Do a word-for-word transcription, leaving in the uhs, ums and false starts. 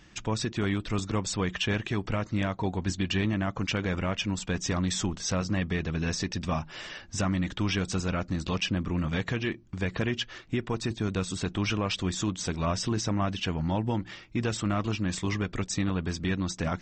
Posjetio je jutros grob svoje kćerke u pratnji jakog obezbjeđenja, nakon čega je vraćen u specijalni sud, saznaje B devedeset dva. Zamjenik tužioca za ratne zločine Bruno Vekarić je podsjetio da su se tužilaštvo i sud saglasili sa Mladićevom molbom i da su nadležne službe procijenile bezbjednost te